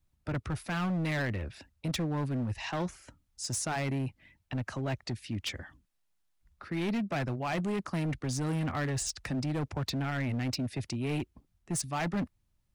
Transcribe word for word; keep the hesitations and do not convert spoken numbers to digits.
but a profound narrative interwoven with health, society, and a collective future. Created by the widely acclaimed Brazilian artist Candido Portinari in nineteen fifty-eight, this vibrant